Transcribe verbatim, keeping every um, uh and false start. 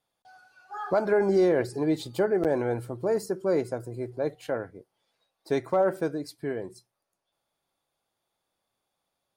Wandering years in which Journeyman went from place to place after his lecture to acquire field experience.